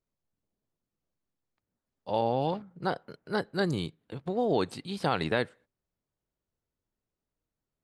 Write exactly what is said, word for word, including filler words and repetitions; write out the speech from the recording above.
哦，那那那你，不过我印象里在